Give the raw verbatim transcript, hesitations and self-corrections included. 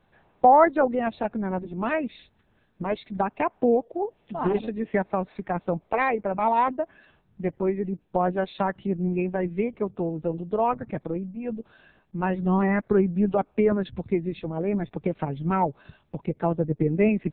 Pode alguém achar que não é nada demais, mas que daqui a pouco claro. deixa de ser a falsificação para ir para balada, depois ele pode achar que ninguém vai ver que eu estou usando droga, que é proibido, mas não é proibido apenas porque existe uma lei, mas porque faz mal, porque causa dependência.